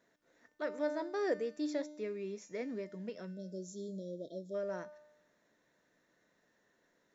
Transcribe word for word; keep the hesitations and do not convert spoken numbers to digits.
like for example they teach us theories then we have to make a magazine or whatever lah